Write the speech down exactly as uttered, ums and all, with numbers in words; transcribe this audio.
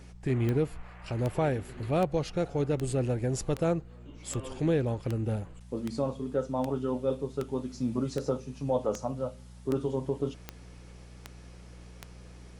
Temirov, Hanafayev va boshqa qoidabuzarlarga nisbatan sud hukmi e'lon qilindi. O'zbekiston Respublikasi Ma'muriy javobgarlik to'g'risidagi kodeksining bir yuz sakson uchinchi moddasi hamda bir yuz to'qson to'rtinchi